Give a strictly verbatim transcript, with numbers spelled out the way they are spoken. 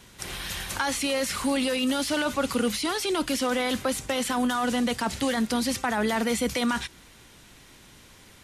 Así es, Julio, y no solo por corrupción, sino que sobre él pues pesa una orden de captura. Entonces, para hablar de ese tema